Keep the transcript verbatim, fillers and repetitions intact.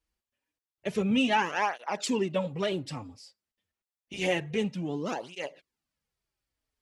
And for me, I, I I truly don't blame Thomas. He had been through a lot. He had